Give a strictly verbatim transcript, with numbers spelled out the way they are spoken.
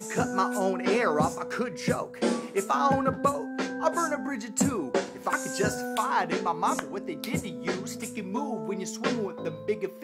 cut my own air off, I could joke. If I own a boat, I'll burn a bridge or two. If I could justify it in my mind for what they did to you, sticky move when you're swimming with the bigger fish.